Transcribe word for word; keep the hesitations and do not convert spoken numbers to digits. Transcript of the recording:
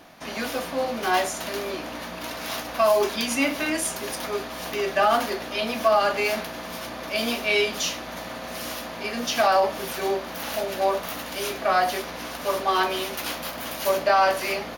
Beautiful, nice, unique. How easy it is. It could be done with anybody, any age. Even child could do homework, any project for mommy, for daddy.